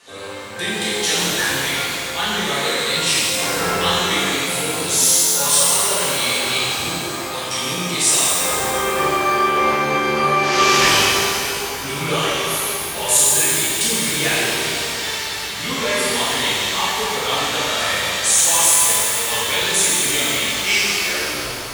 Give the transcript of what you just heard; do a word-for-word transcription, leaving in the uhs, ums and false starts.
आपको प्रदान करता है स्वास्थ्य और वेलनेस की दुनिया में एक